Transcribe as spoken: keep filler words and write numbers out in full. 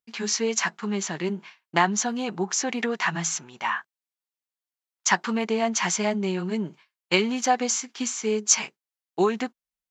교수의 작품 해설은 남성의 목소리로 담았습니다. 작품에 대한 자세한 내용은 엘리자베스 키스의 책 올드